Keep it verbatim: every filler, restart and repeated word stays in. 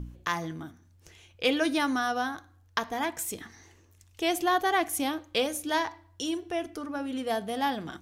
alma. Él lo llamaba ataraxia. ¿Qué es la ataraxia? Es la imperturbabilidad del alma.